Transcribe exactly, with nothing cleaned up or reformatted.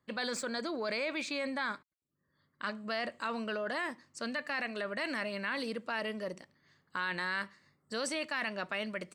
பீர்பல் சொன்னது ஒரே விஷயந்தான், அக்பர் அவங்களோட சொந்தக்காரங்களை விட நிறைய நாள் இருப்பாருங்கிறது. ஆனால் ஜோசியக்காரங்க பயன்படுத்தி